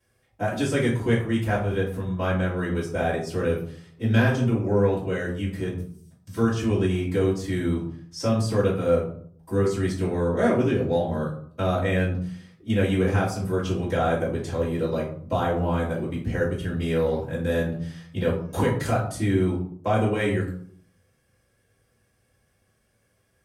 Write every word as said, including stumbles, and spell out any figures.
Uh, just like a quick recap of it from my memory was that it sort of imagined a world where you could virtually go to some sort of a grocery store, or really a Walmart, uh, and you know you would have some virtual guide that would tell you to like buy wine that would be paired with your meal, and then you know quick cut to, by the way, your